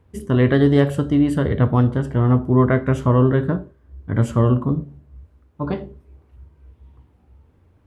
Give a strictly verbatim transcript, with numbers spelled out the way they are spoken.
তাহলে এটা যদি একশো তিরিশ হয় এটা পঞ্চাশ, কেননা পুরোটা একটা সরল রেখা, এটা সরল কোণ। ওকে।